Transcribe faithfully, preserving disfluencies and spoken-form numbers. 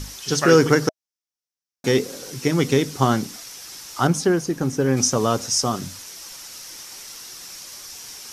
Just really quickly, game week eight punt. I'm seriously considering Salah to Son.